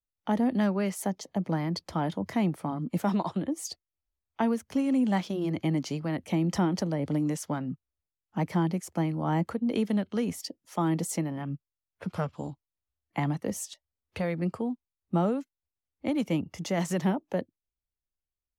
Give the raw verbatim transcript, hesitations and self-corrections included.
I don't know where such a bland title came from, if I'm honest. I was clearly lacking in energy when it came time to labelling this one. I can't explain why I couldn't even at least find a synonym for purple. Amethyst, periwinkle, mauve, anything to jazz it up, but